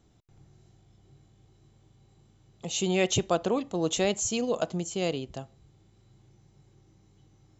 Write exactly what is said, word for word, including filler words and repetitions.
щенячий патруль получает силу от метеорита